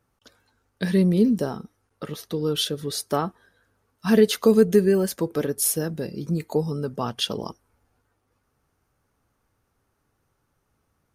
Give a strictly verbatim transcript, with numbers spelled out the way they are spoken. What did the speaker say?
Гримільда, розтуливши вуста, гарячкове дивилась поперед себе й нікого не бачила.